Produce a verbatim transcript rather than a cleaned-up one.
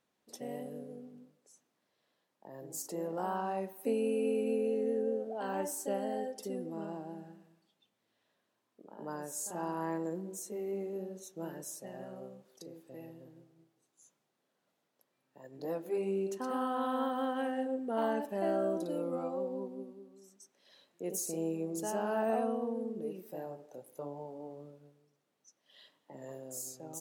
And still I feel I said too much. My silence is my self-defense. And every time I've held a rose, it seems I only felt the thorns. And so